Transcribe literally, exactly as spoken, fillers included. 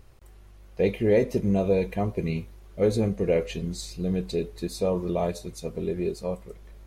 They created another company, Ozone Productions Limited, to sell the license of Olivia's artwork.